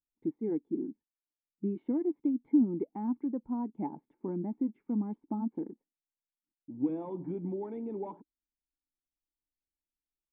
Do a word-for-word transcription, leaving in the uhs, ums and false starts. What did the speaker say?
to Syracuse. Be sure to stay tuned after the podcast for a message from our sponsors. Well, good morning and welcome.